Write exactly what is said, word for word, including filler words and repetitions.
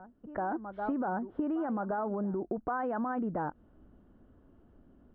ಶಿವ ಹಿರಿಯ ಮಗ ಒಂದು ಉಪಾಯ ಮಾಡಿದ.